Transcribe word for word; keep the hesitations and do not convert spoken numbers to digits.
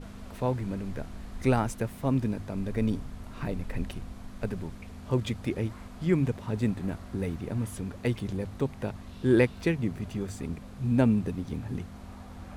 ꯐꯥꯎꯒꯤ ꯃꯅꯨꯡꯗ ꯀ꯭ꯂꯥꯁꯇ ꯐꯝꯗꯨꯅ ꯇꯝꯂꯒꯅꯤ ꯍꯥꯏꯅ ꯈꯟꯈꯤ, ꯑꯗꯨꯕꯨ ꯍꯧꯖꯤꯛꯇꯤ ꯑꯩ ꯌꯨꯝꯗ ꯐꯥꯖꯤꯟꯗꯨꯅ ꯂꯩꯔꯤ ꯑꯃꯁꯨꯡ ꯑꯩꯒꯤ ꯂꯦꯞꯇꯣꯞꯇ ꯂꯦꯛꯆꯔꯒꯤ ꯚꯤꯗꯤꯑꯣꯁꯤꯡ ꯅꯝꯗꯅ ꯌꯦꯡꯍꯜꯂꯤ꯫